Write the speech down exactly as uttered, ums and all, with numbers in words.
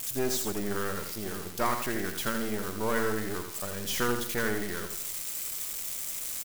this, whether you're a, you're a doctor, you're an attorney, you're a lawyer, you're an insurance carrier, you're